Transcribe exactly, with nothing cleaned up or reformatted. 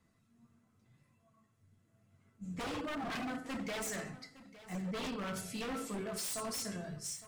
They were men of the desert, and they were fearful of sorcerers.